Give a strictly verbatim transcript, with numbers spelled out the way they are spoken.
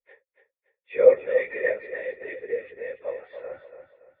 Черная грязная прибрежная полоса.